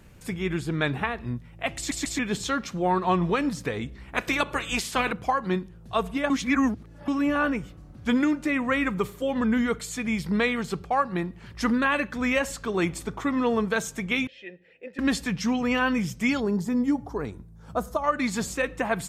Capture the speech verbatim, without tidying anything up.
Investigators in Manhattan executed a search warrant on Wednesday at the Upper East Side apartment of Giuliani. The noonday raid of the former New York City's mayor's apartment dramatically escalates the criminal investigation into Mister Giuliani's dealings in Ukraine. Authorities are said to have